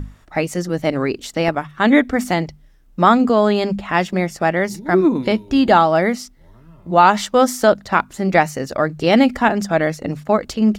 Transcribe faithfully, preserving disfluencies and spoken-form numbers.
prices within reach. They have one hundred percent Mongolian cashmere sweaters from Ooh. fifty dollars, wow. washable silk tops and dresses, organic cotton sweaters in fourteen